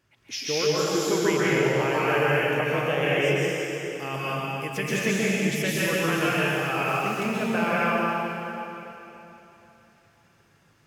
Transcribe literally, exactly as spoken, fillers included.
Short for reading. I read a couple of days. Um, it's interesting that you said you were kind of uh, thinking about